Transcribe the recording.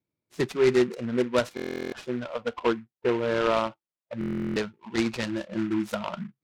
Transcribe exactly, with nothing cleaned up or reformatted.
situated in the midwestern section of the Cordillera region in Luzon.